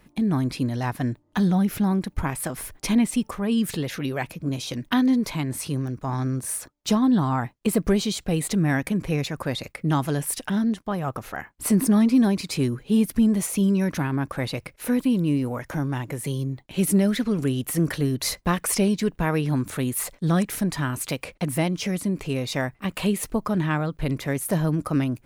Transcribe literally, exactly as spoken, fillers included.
in nineteen eleven. A lifelong depressive, Tennessee craved literary recognition and intense human bonds. John Lahr is a British-based American theatre critic, novelist and biographer. Since nineteen ninety-two, he has been the senior drama critic for The New Yorker magazine. His notable reads include Backstage with Barry Humphries, Light Fantastic, Adventures in Theatre, a casebook on Harold Pinter's The Homecoming,